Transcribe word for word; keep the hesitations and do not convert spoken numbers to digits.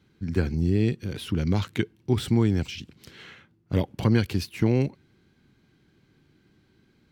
Le dernier, euh, sous la marque Osmo Energy. Alors, première question.